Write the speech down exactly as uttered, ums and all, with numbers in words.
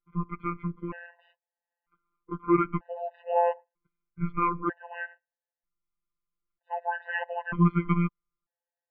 The potential collapse. A credit default swap is not regulated. So for example, if you're listening to this